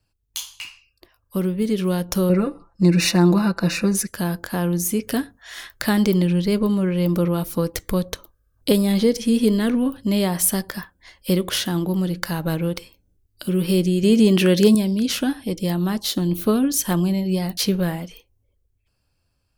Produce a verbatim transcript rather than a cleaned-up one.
Orubiri rwa Tooro nirushangwa aha kashozi ka Karuzika kandi nirureeba omu rurembo rwa Fort Portal. Enyanja eri haihi narwo n'eya Saka erikushangwa omuri Kabarore. Ruheriire irindiro ry'enyamiishwa erya Murchison Falls hamwe n'erya Kibale.